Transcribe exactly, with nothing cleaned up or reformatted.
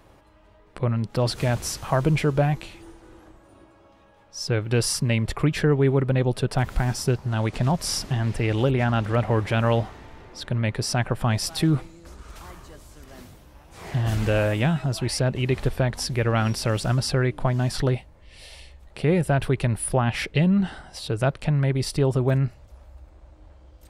Opponent does get Harbinger back. So if this named creature, we would have been able to attack past it. Now we cannot. And a Liliana Dreadhorde General is going to make us sacrifice two. And uh, yeah, as we said, Edict effects get around Serra's Emissary quite nicely. Okay, that we can flash in, so that can maybe steal the win.